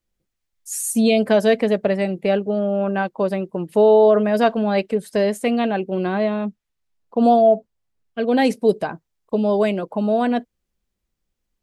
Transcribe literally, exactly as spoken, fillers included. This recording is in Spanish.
Si en caso de que se presente alguna cosa inconforme, o sea, como de que ustedes tengan alguna, como alguna disputa, como bueno, ¿cómo van a